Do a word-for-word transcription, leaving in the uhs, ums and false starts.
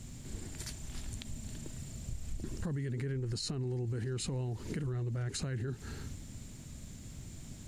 Probably going to get into the sun a little bit here, so I'll get around the back side here.